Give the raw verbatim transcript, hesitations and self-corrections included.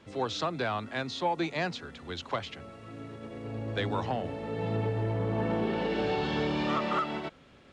before sundown and saw the answer to his question. They were home.